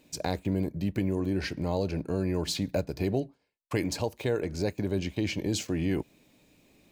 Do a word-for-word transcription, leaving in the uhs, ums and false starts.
acumen, deepen your leadership knowledge, and earn your seat at the table, Creighton's healthcare executive education is for you.